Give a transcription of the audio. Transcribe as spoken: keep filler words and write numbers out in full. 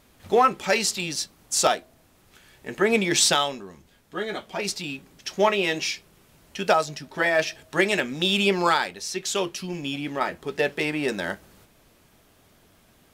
Go on Paiste site and bring in your sound room. Bring in a Paiste twenty inch two thousand two Crash. Bring in a medium ride, a six oh two medium ride. Put that baby in there.